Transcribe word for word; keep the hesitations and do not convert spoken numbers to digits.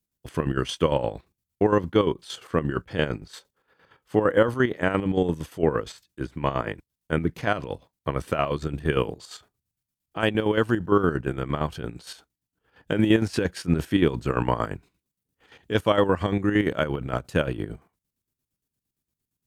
from your stall, or of goats from your pens. For every animal of the forest is mine, and the cattle on a thousand hills. I know every bird in the mountains, and the insects in the fields are mine. If I were hungry, I would not tell you,